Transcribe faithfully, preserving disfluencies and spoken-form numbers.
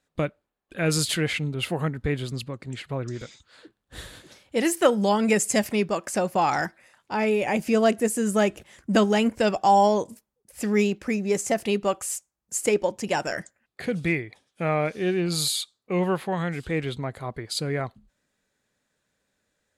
but as is tradition, there's four hundred pages in this book, and you should probably read it. It is the longest Tiffany book so far. I, I feel like this is like the length of all three previous Tiffany books stapled together. Could be. Uh, it is over four hundred pages in my copy, so yeah.